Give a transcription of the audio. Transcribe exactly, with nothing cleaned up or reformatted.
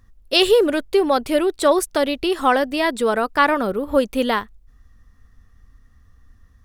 ଏହି ମୃତ୍ୟୁ ମଧ୍ୟରୁ ଚଉସ୍ତରିଟି ହଳଦିଆ ଜ୍ୱର କାରଣରୁ ହୋଇଥିଲା ।